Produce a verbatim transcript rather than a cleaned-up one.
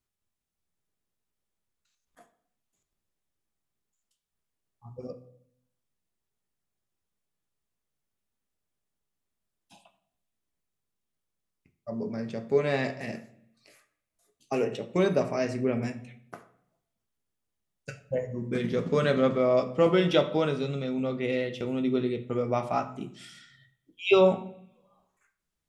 Vabbè, ma il Giappone è... Allora, il Giappone è da fare sicuramente. Eh, dubbio, il Giappone è proprio, proprio il Giappone, secondo me, è uno che c'è uno di quelli che proprio va fatti. Io